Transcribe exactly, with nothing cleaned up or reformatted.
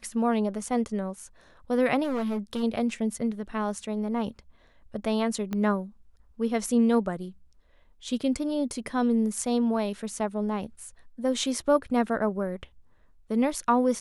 Next morning of the sentinels, whether anyone had gained entrance into the palace during the night, but they answered, "No, we have seen nobody." She continued to come in the same way for several nights, though she spoke never a word. The nurse always